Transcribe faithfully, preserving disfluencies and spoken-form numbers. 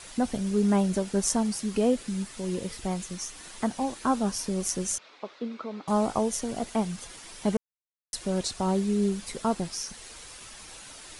Nothing remains of the sums you gave me for your expenses, and all other sources of income are also at end, having been transferred by you to others.